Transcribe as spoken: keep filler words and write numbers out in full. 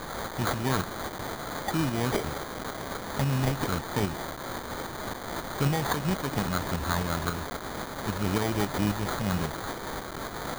his work, true worship, and the nature of faith. The most significant lesson, however, is the way that Jesus handled